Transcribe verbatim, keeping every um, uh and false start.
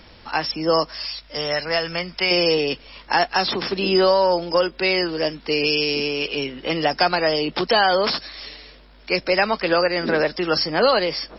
ha sido eh, realmente ha, ha sufrido un golpe durante eh, en la Cámara de Diputados, que esperamos que logren revertir los senadores.